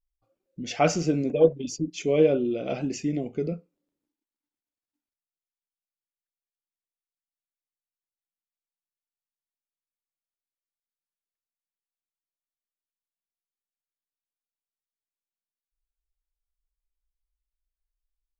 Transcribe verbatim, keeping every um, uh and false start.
مش حاسس ان دوت بيسيء شوية لأهل سينا وكده؟